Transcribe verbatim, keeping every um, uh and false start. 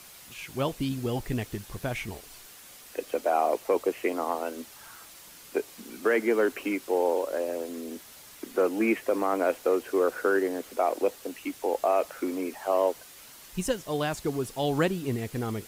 wealthy, well-connected professionals. It's about focusing on the regular people and the least among us, those who are hurting. It's about lifting people up who need help. He says Alaska was already in economic